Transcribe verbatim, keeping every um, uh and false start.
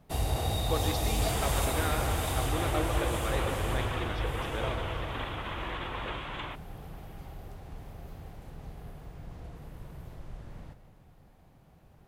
Consisteix a caminar amb una taula per la paret amb una inclinació considerable.